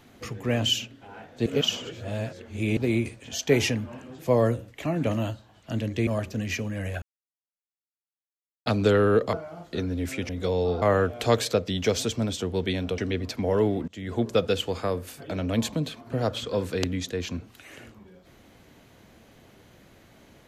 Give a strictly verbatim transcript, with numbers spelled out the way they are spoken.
progress the uh, the station for Carndonagh and indeed North and Ishone area. And there are, in the near future, are talks that the Justice Minister will be in touch maybe tomorrow. Do you hope that this will have an announcement, perhaps, of a new station?